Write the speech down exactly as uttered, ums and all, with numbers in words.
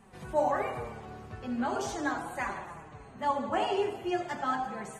Fourth, emotional self. The way you feel about yourself.